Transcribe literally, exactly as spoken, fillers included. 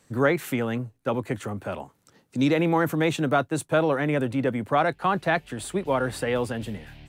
Great feeling double kick drum pedal. If you need any more information about this pedal or any other D W product, contact your Sweetwater sales engineer.